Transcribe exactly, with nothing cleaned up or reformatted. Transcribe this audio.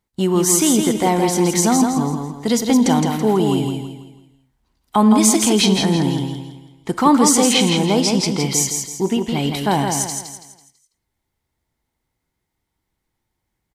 you will see that there is an example that has been done for you. On this occasion only, the conversation relating to this will be played first.